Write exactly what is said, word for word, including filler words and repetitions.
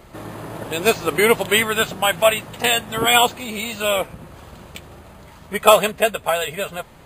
And this is a beautiful beaver. This is my buddy Ted Narowski. He's a, we call him Ted the pilot. He doesn't have